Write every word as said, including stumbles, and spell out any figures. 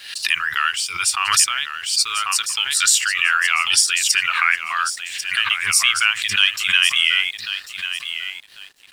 in regards to this homicide. So that's the closest street area. Obviously, it's into Hyde Park. And you can see back in nineteen ninety-eight,